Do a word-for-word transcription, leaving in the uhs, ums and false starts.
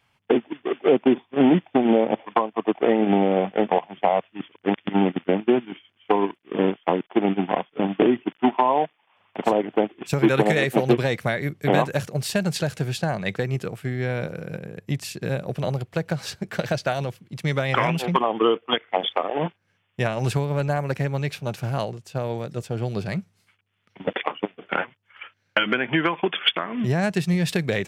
Ik, het is niet een uh, verband dat het één, uh, één organisatie is of één criminele bende. Dus zo uh, zou je kunnen noemen als een beetje toeval. Sorry dat ik u even onderbreek, maar u, u ja. bent echt ontzettend slecht te verstaan. Ik weet niet of u uh, iets uh, op een andere plek kan, kan gaan staan of iets meer bij een raam misschien. Kan op een andere plek gaan staan. Ja, anders horen we namelijk helemaal niks van het verhaal. Dat zou, uh, dat zou zonde zijn. Dat zou zonde zijn. Uh, ben ik nu wel goed te verstaan? Ja, het is nu een stuk beter.